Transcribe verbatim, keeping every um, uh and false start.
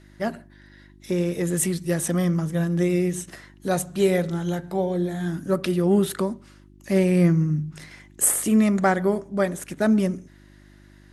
¿ya? Eh, es decir, ya se me ven más grandes las piernas, la cola, lo que yo busco. Em, Sin embargo, bueno, es que también